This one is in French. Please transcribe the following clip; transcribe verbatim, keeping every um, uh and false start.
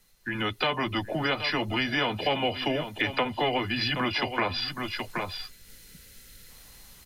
Une table de couverture brisée en trois morceaux est encore visible sur place.